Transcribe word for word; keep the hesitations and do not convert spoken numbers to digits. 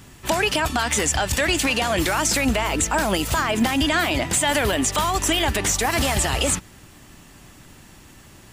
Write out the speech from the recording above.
forty-count boxes of thirty-three gallon drawstring bags are only five ninety-nine. Sutherland's Fall Cleanup Extravaganza is